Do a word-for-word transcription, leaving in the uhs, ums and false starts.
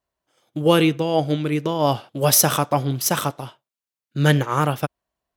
ورضاهم رضاه وسخطهم سخطه. من عرف